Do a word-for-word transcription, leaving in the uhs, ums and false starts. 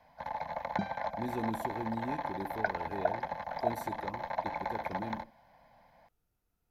Mais on ne saurait nier que l'effort est réel, conséquent et peut-être même